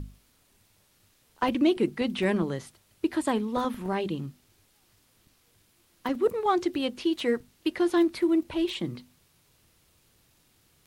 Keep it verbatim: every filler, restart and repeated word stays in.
I'd make a good journalist because I love writing. I wouldn't want to be a teacher because I'm too impatient.